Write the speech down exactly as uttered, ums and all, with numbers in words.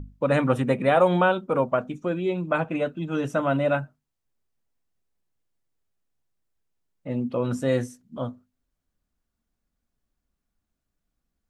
Por ejemplo, si te criaron mal, pero para ti fue bien, vas a criar a tu hijo de esa manera. Entonces, no.